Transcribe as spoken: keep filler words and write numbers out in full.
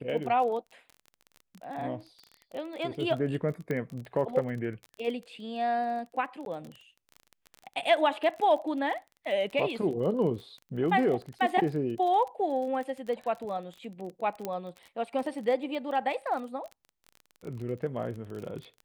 Sério? Comprar outro. É, Nossa. Eu, eu, Você eu, eu, de quanto tempo? De qual que é o tamanho dele? Ele tinha quatro anos. Eu acho que é pouco, né? É, que é isso? Quatro anos? Meu mas, Deus, o que, que você fez aí? Mas é pouco um S S D de quatro anos, tipo, quatro anos. Eu acho que um S S D devia durar dez anos, não? Dura até mais, na verdade.